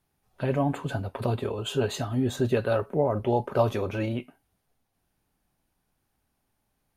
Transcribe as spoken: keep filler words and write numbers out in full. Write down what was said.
该庄出产的葡萄酒是享誉世界的波尔多葡萄酒之一。